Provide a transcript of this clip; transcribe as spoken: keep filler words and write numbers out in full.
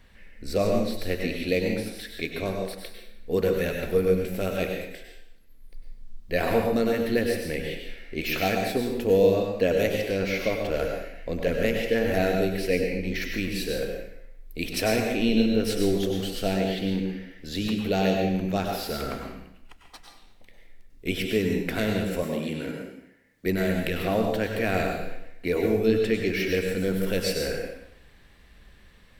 sonst hätt ich längst gekocht oder wär brüllend verreckt. Der Hauptmann entlässt mich, ich schreit zum Tor, der Wächter Schrotter und der Wächter Herwig senken die Spieße. Ich zeig ihnen das Losungszeichen, sie bleiben wachsam. Ich bin keiner von ihnen, bin ein gerauter Kerl, gehobelte, geschliffene Fresse.